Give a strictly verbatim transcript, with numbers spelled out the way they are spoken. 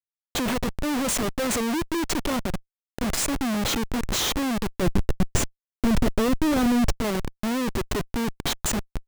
She had to pull herself resolutely together, and suddenly she felt ashamed of her weakness, and her overwhelming terror yielded to feverish excitement.